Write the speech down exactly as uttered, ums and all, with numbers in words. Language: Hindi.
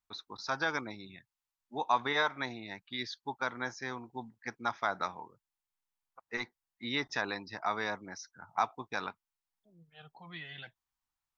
उसको सजग नहीं है, वो अवेयर नहीं है कि इसको करने से उनको कितना फायदा होगा। एक ये चैलेंज है अवेयरनेस का। आपको क्या लगता मेरे को भी यही लगता